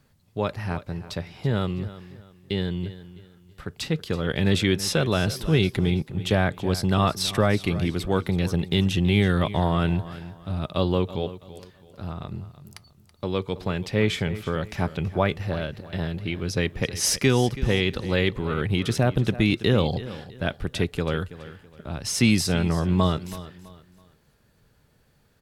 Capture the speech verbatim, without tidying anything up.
what happened to him in particular. And as you had said last week, I mean, Jack was not striking. He was working as an engineer on uh, a local um, a local plantation for a Captain Whitehead, and he was a pay, skilled paid laborer, and he just happened to be ill that particular uh, season or month.